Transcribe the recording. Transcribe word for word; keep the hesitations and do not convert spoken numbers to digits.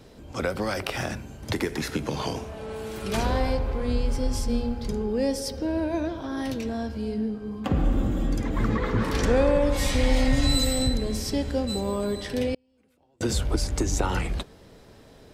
Whatever I can to get these people home. Light breezes seem to whisper, I love you. Birds sing in the sycamore tree. This was designed